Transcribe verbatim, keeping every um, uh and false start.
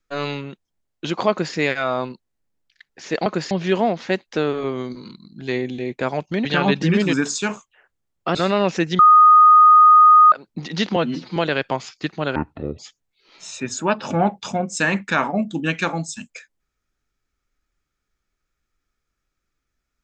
Euh, je crois que c'est euh, c'est je crois que c'est environ en fait euh, les, les quarante minutes, bien les Quarante dix minutes, vous êtes minutes. sûr? Ah non, non, non, c'est dix minutes. Dites-moi, Hmm. dites-moi les réponses. Dites-moi les réponses. C'est soit trente, trente-cinq, quarante ou bien quarante-cinq.